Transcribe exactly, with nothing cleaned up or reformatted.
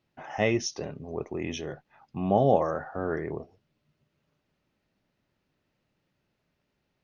Hasten with leisure, more hurry with